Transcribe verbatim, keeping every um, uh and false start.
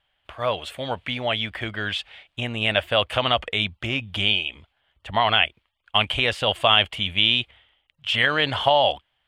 pros, former B Y U Cougars in the N F L, coming up a big game tomorrow night on K S L five T V. Jaren Hall